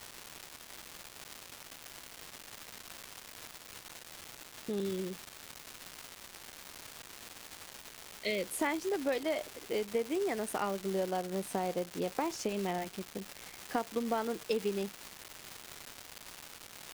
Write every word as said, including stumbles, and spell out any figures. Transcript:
Hmm. Evet, sen şimdi böyle e, dedin ya nasıl algılıyorlar vesaire diye. Ben şeyi merak ettim. Kaplumbağanın evini.